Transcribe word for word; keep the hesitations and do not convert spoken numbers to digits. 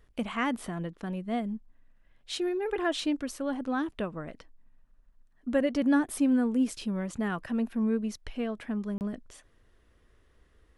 It had sounded funny then. She remembered how she and Priscilla had laughed over it. But it did not seem in the least humorous now, coming from Ruby's pale, trembling lips.